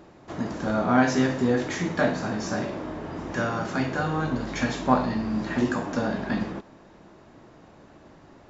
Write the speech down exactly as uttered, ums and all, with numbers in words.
like the R S A F they have three types lah, it's like the fighter one, the transport and helicopter that kind.